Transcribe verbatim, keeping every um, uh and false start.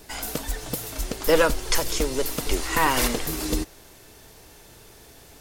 Let us touch you with the hand.